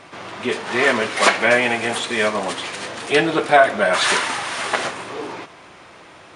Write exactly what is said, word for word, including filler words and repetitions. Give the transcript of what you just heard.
get damaged by banging against the other ones. Into the pack basket.